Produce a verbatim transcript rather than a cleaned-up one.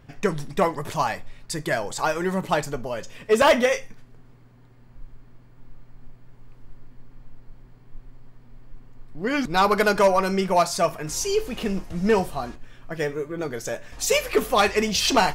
Don't, don't reply to girls. I only reply to the boys. Is that gay? Now we're gonna go on Amigo ourselves and see if we can MILF hunt. Okay, we're not gonna say it. See if we can find any schmack.